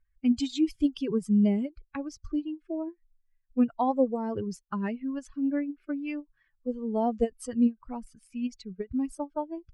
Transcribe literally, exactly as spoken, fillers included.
And did you think it was Ned I was pleading for, when all the while it was I who was hungering for you, with a love that sent me across the seas to rid myself of it?